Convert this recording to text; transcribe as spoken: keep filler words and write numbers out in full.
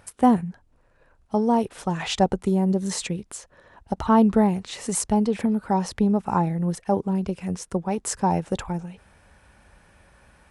Then, a light flashed up at the end of the streets. A pine branch, suspended from a crossbeam of iron, was outlined against the white sky of the twilight.